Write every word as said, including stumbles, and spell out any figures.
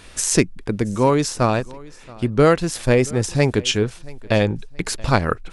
Sick at the gory sight, he buried his face in his handkerchief and expired.